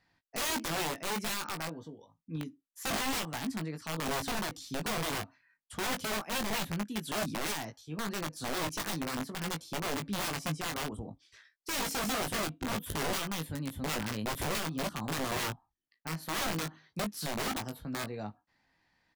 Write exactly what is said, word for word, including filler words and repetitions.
A 导演 A 加二百五十五，你三方要完成这个操作，你是不是得提供这个除了提供 A 的内存地址以外，提供这个职位加以外，你是不是还得提供一个必要的信息二百五十五？这个信息我说你不存到内存，你存到哪里？你存到银行里了啊？所以呢，你只能把它存到这个